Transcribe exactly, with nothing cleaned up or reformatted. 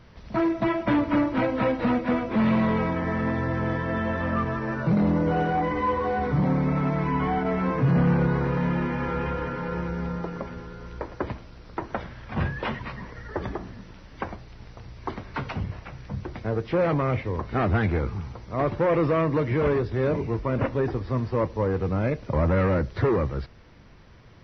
Have a chair, Marshal. Oh, thank you. Our quarters aren't luxurious here, but we'll find a place of some sort for you tonight. Well, there are two of us.